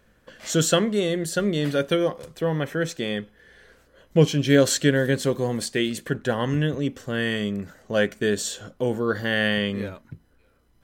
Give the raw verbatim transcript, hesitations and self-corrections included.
So some games, some games, I throw throw on my first game, Mulch and J L Skinner against Oklahoma State. He's predominantly playing like this overhang, yeah.